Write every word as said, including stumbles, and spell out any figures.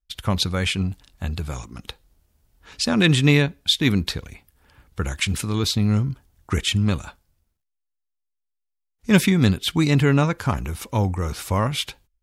conservation and development. Sound engineer, Stephen Tilley. Production for the Listening Room, Gretchen Miller. In a few minutes we enter another kind of old-growth forest,